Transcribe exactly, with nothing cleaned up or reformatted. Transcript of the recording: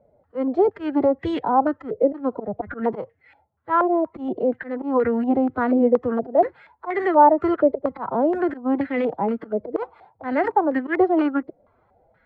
என்று தீவிர தீ ஆபத்து எதிர்வு கூறப்பட்டுள்ளது. தாரா தீ ஏற்கனவே ஒரு உயிரை பலி எடுத்துள்ளதுடன் கடந்த வாரத்தில் கிட்டத்தட்ட ஐம்பது வீடுகளை அழித்துவிட்டது. பலர் தமது வீடுகளை விட்டு